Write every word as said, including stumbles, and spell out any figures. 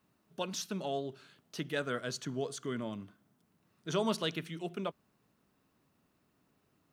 bunch them all together as to what's going on. It's almost like if you opened up